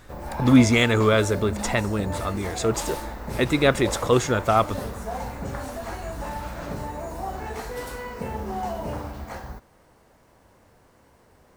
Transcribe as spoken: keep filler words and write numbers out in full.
Louisiana, who has, I believe, ten wins on the year. So it's, I think actually it's closer than I thought. But